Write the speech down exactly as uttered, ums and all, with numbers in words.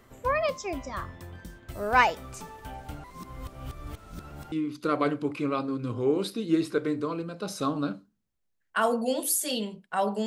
Furniture job. Right. E trabalha um pouquinho lá no, no host e eles também dão alimentação, né? Alguns sim, alguns